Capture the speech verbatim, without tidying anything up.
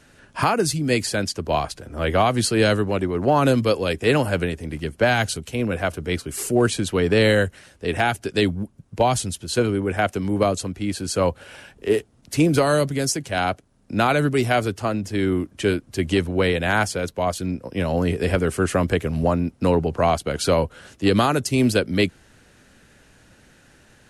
How does he make sense to Boston? Like, obviously, everybody would want him, but, like, they don't have anything to give back, so Kane would have to basically force his way there. They'd have to, they, Boston specifically would have to move out some pieces. So it, teams are up against the cap. Not everybody has a ton to, to to give away in assets. Boston, you know, only they have their first round pick and one notable prospect. So the amount of teams that make